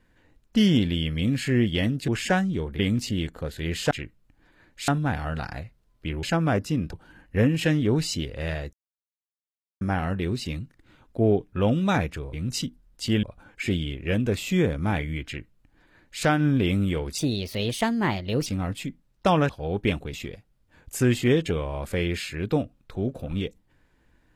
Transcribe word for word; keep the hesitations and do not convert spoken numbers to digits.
地理名师研究山有灵气，可随山指山脉而来，比如山脉尽头人身有血，脉而流行，故龙脉者灵气，其是以人的血脉喻之。山灵有气，随山脉流行而去，到了头便会血，此血者非石洞、土孔也。